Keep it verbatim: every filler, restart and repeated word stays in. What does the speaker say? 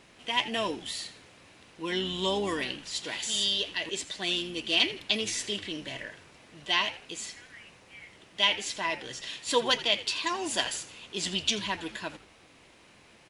That knows we're lowering stress. He uh, is playing again, and he's sleeping better. That is, that is fabulous. So what that tells us is we do have recovery.